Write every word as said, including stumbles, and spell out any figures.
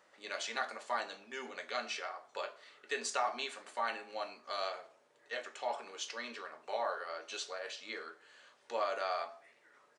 You know, so you're not going to find them new in a gun shop. But it didn't stop me from finding one uh, after talking to a stranger in a bar uh, just last year. But uh,